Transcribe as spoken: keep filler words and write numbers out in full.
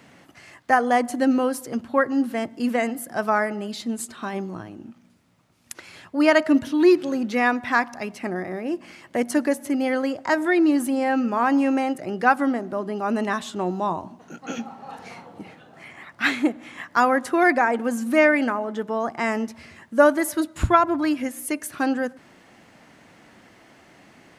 that led to the most important event, events of our nation's timeline. We had a completely jam-packed itinerary that took us to nearly every museum, monument, and government building on the National Mall. Our tour guide was very knowledgeable, and though this was probably his six hundredth